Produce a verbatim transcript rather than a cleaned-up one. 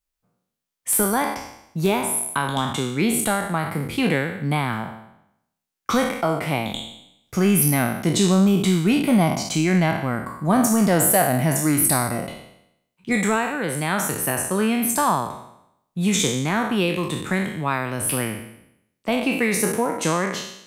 Select Yes, I want to restart my computer now. Click OK. Please note that you will need to reconnect to your network once Windows seven has restarted. Your driver is now successfully installed. You should now be able to print wirelessly. Thank you for your support, George.